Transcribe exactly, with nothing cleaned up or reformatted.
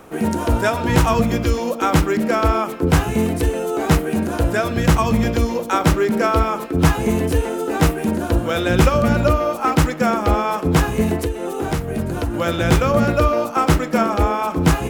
Africa. Tell me how you do, Africa. How you do, Africa. Tell me how you do, Africa. How you do, Africa. Well, hello, hello, Africa. How you do, Africa. Well, hello, hello, Africa.